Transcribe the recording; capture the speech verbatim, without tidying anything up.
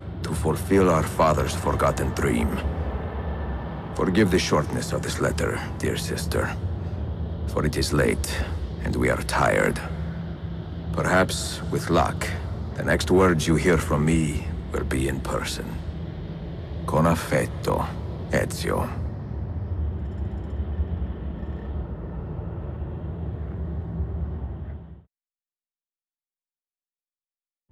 To fulfill our father's forgotten dream. Forgive the shortness of this letter, dear sister. For it is late, and we are tired. Perhaps, with luck, the next words you hear from me will be in person. Con affetto, Ezio.